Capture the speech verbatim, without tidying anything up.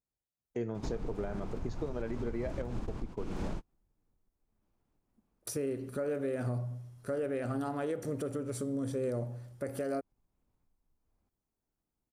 e non c'è problema, perché secondo me la libreria è un po' piccolina. Sì, quello è vero, quello è vero, no, ma io punto tutto sul museo, perché la